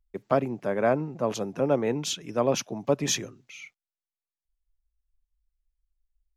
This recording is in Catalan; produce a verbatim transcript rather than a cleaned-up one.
part integrant dels entrenaments i de les competicions.